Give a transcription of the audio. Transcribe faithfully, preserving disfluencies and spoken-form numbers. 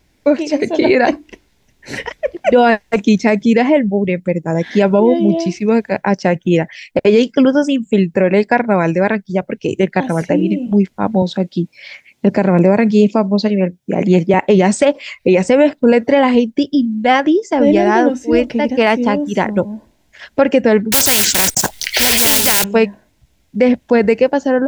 Oh, Shakira. No, aquí Shakira es el muro, en verdad. Aquí amamos Ay, ay, muchísimo a, Ca- a Shakira. Ella incluso se infiltró en el carnaval de Barranquilla porque el carnaval también es así. muy famoso aquí. El carnaval de Barranquilla es famoso a nivel mundial y ella, ella se, ella se mezcló entre la gente y nadie se Nadie había la dado reconoció, qué cuenta que era Shakira. No, gracioso. porque todo el mundo pensaba. Ay, Dios Fue mío. después de que pasaron